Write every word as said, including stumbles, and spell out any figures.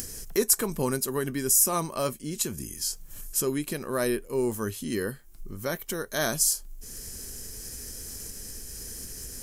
its components are going to be the sum of each of these. So we can write it over here, vector S